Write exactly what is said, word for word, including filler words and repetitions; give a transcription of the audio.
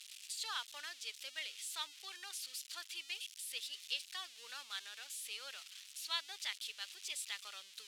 ଆପଣ ଯେତେବେଳେ ସମ୍ପୂର୍ଣ୍ଣ ସୁସ୍ଥ ଥିବେ ସେହି ଏକା ଗୁଣମାନର ସେଓର ସ୍ୱାଦ ଚାଖିବାକୁ ଚେଷ୍ଟା କରନ୍ତୁ।